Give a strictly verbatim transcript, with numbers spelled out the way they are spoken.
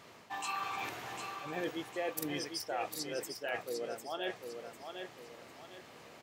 I'm going to be dead when music stops, so that's exactly what I wanted.